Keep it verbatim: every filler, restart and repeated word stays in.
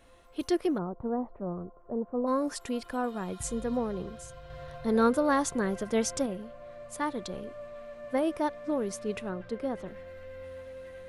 He took him out to restaurants and for long streetcar rides in the mornings, and on the last night of their stay, Saturday, they got gloriously drunk together.